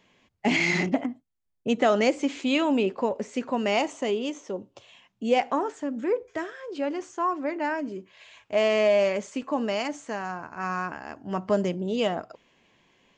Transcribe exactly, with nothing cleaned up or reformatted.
Então, nesse filme co- se começa isso, e é, nossa, é verdade, olha só, verdade. É, se começa a, uma pandemia,